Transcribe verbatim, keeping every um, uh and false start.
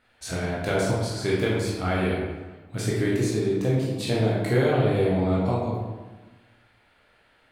C'est intéressant parce que c'est des thèmes aussi pareil. euh, Moi, sécurité, c'est des thèmes qui me tiennent à cœur et on n'en a pas encore.